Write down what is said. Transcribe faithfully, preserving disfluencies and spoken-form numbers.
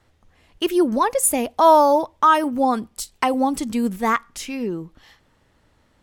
If you want to say, oh, I want, I want to do that too,